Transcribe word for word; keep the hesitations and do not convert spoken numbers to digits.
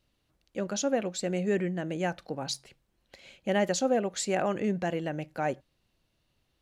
jonka sovelluksia me hyödynnämme jatkuvasti. Ja näitä sovelluksia on ympärillämme kaikki.